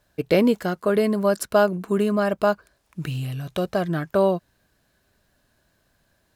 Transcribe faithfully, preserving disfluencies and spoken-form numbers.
टायटॅनिकाकडेन वचपाक बुडी मारपाक भियेलो तो तरणाटो.